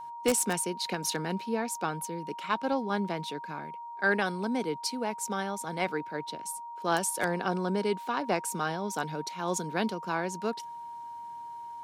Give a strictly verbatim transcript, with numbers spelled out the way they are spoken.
This message comes from N P R sponsor, the Capital One Venture Card. Earn unlimited two x miles on every purchase. Plus, earn unlimited five x miles on hotels and rental cars booked